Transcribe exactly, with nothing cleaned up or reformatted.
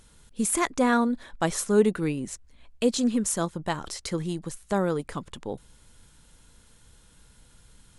He sat down by slow degrees, edging himself about till he was thoroughly comfortable.